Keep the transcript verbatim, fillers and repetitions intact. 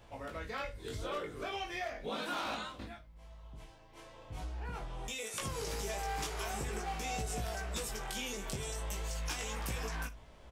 All right, got it? Yes, sir. Live on the air. One time. Yeah, yeah. I handle biz. Let's begin. I ain't gonna